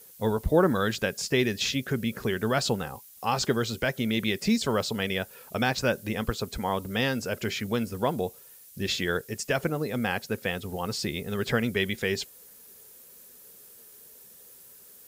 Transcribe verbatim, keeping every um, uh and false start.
A report emerged that stated she could be cleared to wrestle now. Asuka versus Becky may be a tease for WrestleMania, a match that the Empress of Tomorrow demands after she wins the Rumble this year. It's definitely a match that fans would want to see, and the returning babyface